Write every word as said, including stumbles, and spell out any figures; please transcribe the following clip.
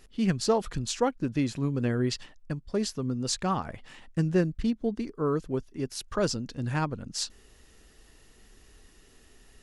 He himself constructed these luminaries and placed them in the sky, and then peopled the earth with its present inhabitants.